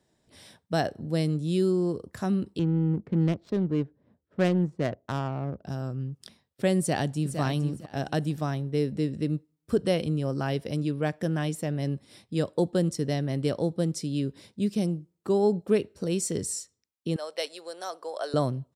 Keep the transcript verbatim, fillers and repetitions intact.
But when you come in connection with friends that are um, friends that are divine, that are, uh, are divine, they, they they put that in your life, and you recognize them, and you're open to them, and they're open to you. You can go great places, you know, that you will not go alone.